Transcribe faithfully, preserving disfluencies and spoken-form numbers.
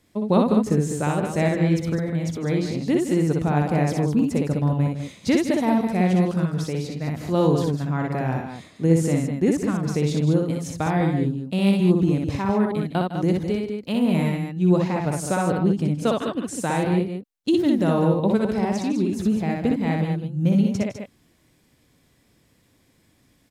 Welcome to Solid Saturdays Prayer and Inspiration. This is a podcast where we take a moment just to have a casual conversation that flows from the heart of God. Listen, this conversation will inspire you, and you will be empowered and uplifted, and you will have a solid weekend. So I'm excited, even though over the past few weeks we have been having many te-